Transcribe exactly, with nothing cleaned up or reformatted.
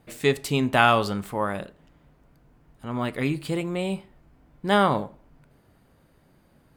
fifteen thousand for it. And I'm like, are you kidding me? No.